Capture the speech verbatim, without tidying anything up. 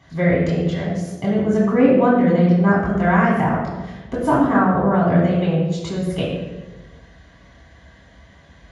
very dangerous, and it was a great wonder they did not put their eyes out, but somehow or other they managed to escape.